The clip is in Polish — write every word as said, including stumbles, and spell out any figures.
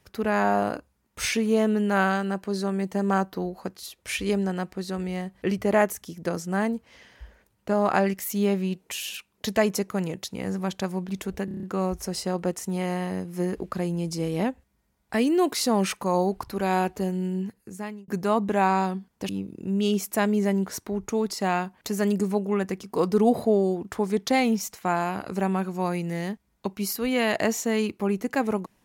która przyjemna na poziomie tematu, choć przyjemna na poziomie literackich doznań, to Aleksiejewicz czytajcie koniecznie, zwłaszcza w obliczu tego, co się obecnie w Ukrainie dzieje. A inną książką, która ten zanik dobra, też miejscami zanik współczucia, czy zanik w ogóle takiego odruchu człowieczeństwa w ramach wojny, opisuje esej Polityka wrogowa.